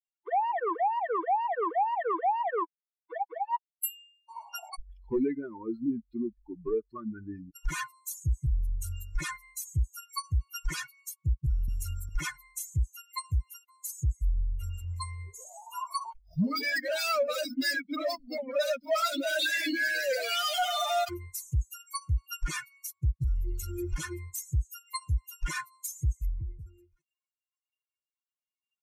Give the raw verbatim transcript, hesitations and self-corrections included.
Kolega, возьми трубку, братва на линии. Kolega, возьми трубку, братва на линии.